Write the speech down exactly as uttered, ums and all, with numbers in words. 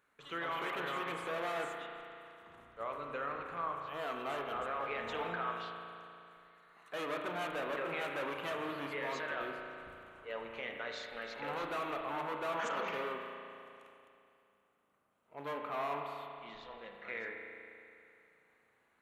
Three on speakers, we can stay alive. They're all in, they're on the comms. Damn, not even. Oh, yeah, two on comms. Hey, let them have that, let Yo, them yeah. have that. We can't lose these yeah, spawns, Yeah, we can't. Nice, nice kill. I'm gonna hold down the, I'm gonna hold down the cave. Hold on comms. Jesus, I'm getting paired.